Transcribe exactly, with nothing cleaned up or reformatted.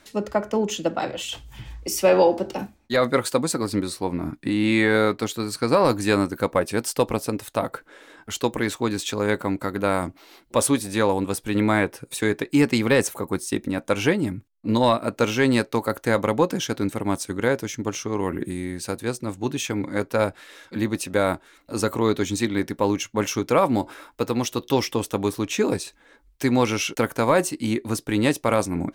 Вот как ты лучше добавишь из своего опыта? Я, во-первых, с тобой согласен, безусловно. И то, что ты сказала, где надо копать, это сто процентов так. Что происходит с человеком, когда, по сути дела, он воспринимает все это, и это является в какой-то степени отторжением, но отторжение, то, как ты обработаешь эту информацию, играет очень большую роль. И, соответственно, в будущем это либо тебя закроет очень сильно, и ты получишь большую травму, потому что то, что с тобой случилось, ты можешь трактовать и воспринять по-разному.